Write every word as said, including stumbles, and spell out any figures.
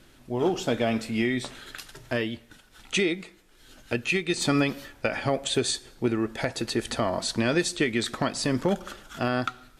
We're also going to use a jig. A jig is something that helps us with a repetitive task. Now this jig is quite simple. Uh,